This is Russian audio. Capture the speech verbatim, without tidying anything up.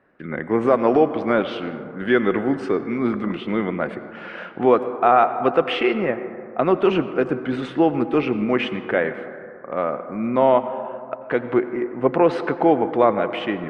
Глаза на лоб, знаешь, вены рвутся, ну, думаешь, ну его нафиг. Вот. А вот общение, оно тоже, это, безусловно, тоже мощный кайф. Но как бы вопрос, какого плана общения?